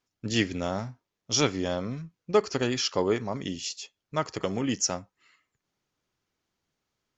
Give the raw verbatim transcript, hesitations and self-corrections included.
Dziwne, że wiem, do której szkoły mam iść, na którą ulicę.